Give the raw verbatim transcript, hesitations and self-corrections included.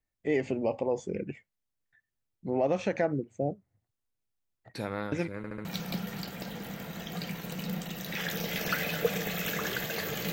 اقفل بقى خلاص يعني. ما بقدرش اكمل، فاهم؟ تمام لازم. فهمت.